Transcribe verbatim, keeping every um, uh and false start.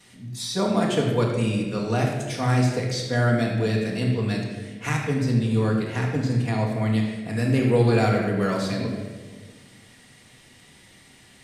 So much of what the, the left tries to experiment with and implement happens in New York, it happens in California, and then they roll it out everywhere else saying, look,